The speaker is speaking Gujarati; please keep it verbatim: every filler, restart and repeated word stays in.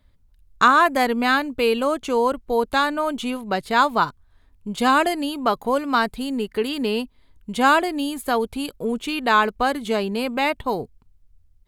આ દરમિયાન પેલો ચોર પોતાનો જીવ બચાવવા, ઝાડની બખોલમાંથી નીકળીને ઝાડની સૌથી ઊંચી ડાળ પર જઈને બેઠો.